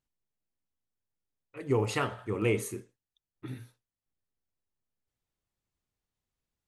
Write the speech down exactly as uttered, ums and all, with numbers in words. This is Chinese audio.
呃有像有类似。